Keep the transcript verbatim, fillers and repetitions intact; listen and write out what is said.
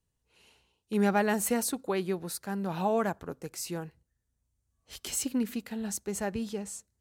y me abalancé a su cuello buscando ahora protección. ¿Y qué significan las pesadillas?